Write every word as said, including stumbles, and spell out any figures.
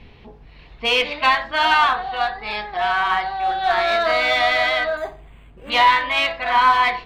Ти ж казав, що ти кращу знайдеш, я не кращу.